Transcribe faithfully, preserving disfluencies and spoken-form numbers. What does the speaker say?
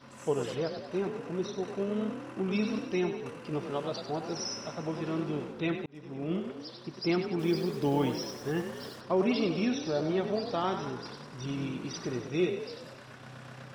projeto Tempo começou com o livro Tempo, que no final das contas acabou virando Tempo livro um e Tempo livro dois, né? A origem disso é a minha vontade de escrever